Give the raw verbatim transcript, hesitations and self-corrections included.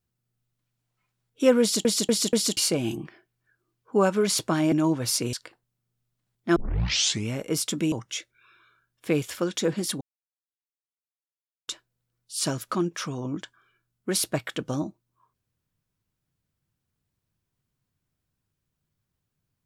Here is the saying, whoever aspires and oversees. Now, overseer is to be coach, faithful to his word, self-controlled, respectable,